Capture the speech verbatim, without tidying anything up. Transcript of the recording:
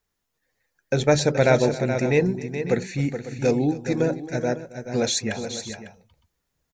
Es va separar del continent per fi de l'última edat glacial.